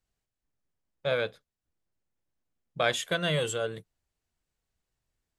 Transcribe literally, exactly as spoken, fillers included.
Evet. Başka ne özellik?